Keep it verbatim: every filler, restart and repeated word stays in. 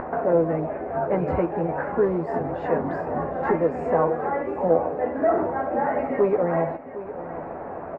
clothing and taking cruising ships to the South Pole. We are in